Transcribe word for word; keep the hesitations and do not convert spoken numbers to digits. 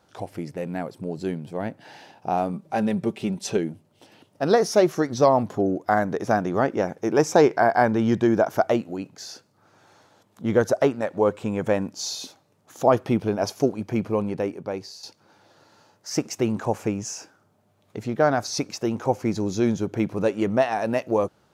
coffees then, now it's more Zooms, right? Um, and then book in two. And let's say, for example, and it's Andy, right? Yeah. Let's say, uh, Andy, you do that for eight weeks. You go to eight networking events, five people in, that's forty people on your database, sixteen coffees. If you go and have sixteen coffees or Zooms with people that you met at a network,